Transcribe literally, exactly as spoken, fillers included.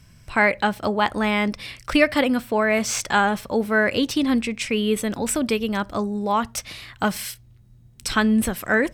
part of a wetland, clear-cutting a forest of over eighteen hundred trees, and also digging up a lot of tons of earth